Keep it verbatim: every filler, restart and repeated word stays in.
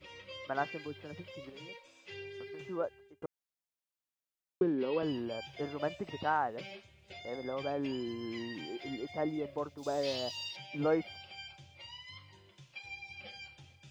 ملعبش بوزيشن في اسكندريه وفي نفس الوقت اللي هو الرومانتك بتاع ده فاهم اللي هو بقى الايطاليان برضو بقى لايف